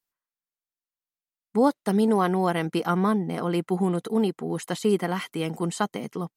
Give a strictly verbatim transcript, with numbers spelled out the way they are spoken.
Vuotta minua nuorempi Amanne oli puhunut unipuusta siitä lähtien, kun sateet loppuivat.